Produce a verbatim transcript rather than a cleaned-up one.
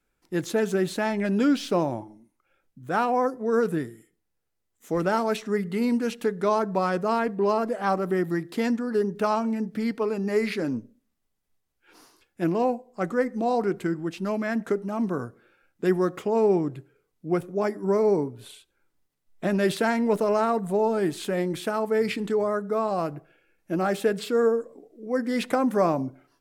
It says they sang a new song. Thou art worthy, for thou hast redeemed us to God by thy blood out of every kindred and tongue and people and nation. And lo, a great multitude which no man could number. They were clothed with white robes. And they sang with a loud voice, saying, Salvation to our God. And I said, Sir, where'd these come from?